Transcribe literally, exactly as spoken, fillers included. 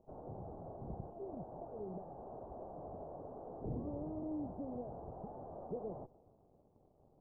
Fighting back. Losing it.